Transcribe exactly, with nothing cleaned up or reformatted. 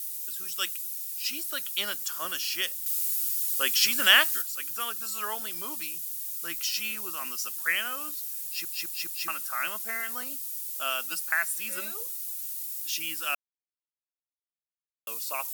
who's like, she's like in a ton of shit. Like, she's an actress. Like, it's not like this is her only movie. Like, she was on The Sopranos. She she she, she on a time apparently. Uh, this past season, Who? she's uh, soft